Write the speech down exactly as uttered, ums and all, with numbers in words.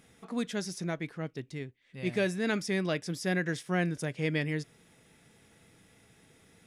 How can we trust us to not be corrupted too? Yeah. Because then I'm seeing like some senator's friend that's like, hey man, here's